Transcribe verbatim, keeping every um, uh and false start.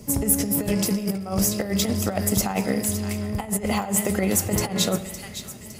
is considered to be the most urgent threat to tigers, as it has the greatest potential